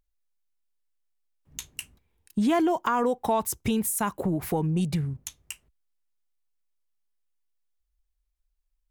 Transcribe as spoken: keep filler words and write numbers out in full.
Yellow arrow cut pinned circle for middle.